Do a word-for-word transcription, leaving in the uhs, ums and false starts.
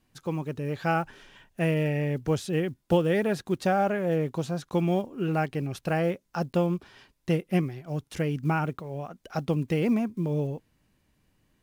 es como que te deja eh, pues eh, poder escuchar eh, cosas como la que nos trae Atom T M o Trademark o Atom T M o